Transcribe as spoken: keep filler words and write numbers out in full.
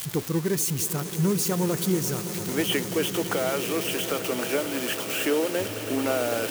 progressista, noi siamo la Chiesa. Invece in questo caso c'è stata una grande discussione, una